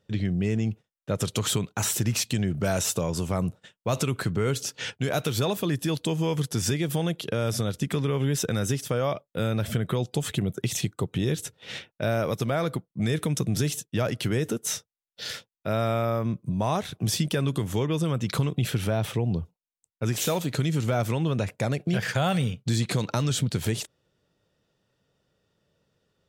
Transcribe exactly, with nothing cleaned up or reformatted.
uw mening dat er toch zo'n asterixje nu bij staat. Zo van, wat er ook gebeurt. Nu, hij had er zelf wel iets heel tof over te zeggen, vond ik. Uh, zijn artikel erover geweest. En hij zegt van, ja, uh, dat vind ik wel tof. Ik heb het echt gekopieerd. Uh, wat hem eigenlijk op neerkomt, dat hij zegt, ja, ik weet het. Uh, maar, misschien kan het ook een voorbeeld zijn, want ik kon ook niet voor vijf ronden. Hij zegt zelf, ik kon niet voor vijf ronden, want dat kan ik niet. Dat gaat niet. Dus ik kon anders moeten vechten.